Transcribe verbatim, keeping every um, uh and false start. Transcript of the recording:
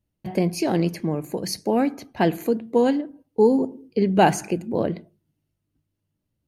L-attenzjoni tmur fuq sport bħall-futbol u l-basketball.